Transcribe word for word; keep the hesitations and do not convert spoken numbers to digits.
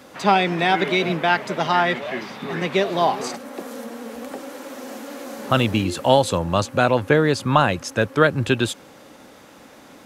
Time navigating back to the hive, and they get lost. Honeybees also must battle various mites that threaten to destroy